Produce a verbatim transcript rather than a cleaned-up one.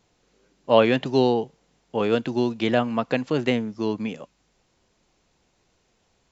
or you want to go or you want to go Geylang makan first then we go meet